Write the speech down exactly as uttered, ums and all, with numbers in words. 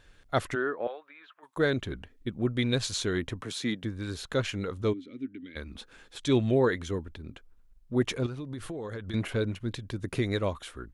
After all these were granted, it would be necessary to proceed to the discussion of those other demands, still more exorbitant, which a little before had been transmitted to the king at Oxford.